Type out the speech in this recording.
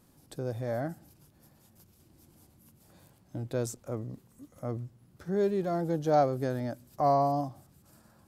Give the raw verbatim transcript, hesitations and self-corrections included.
to the hair. And it does a, a pretty darn good job of getting it all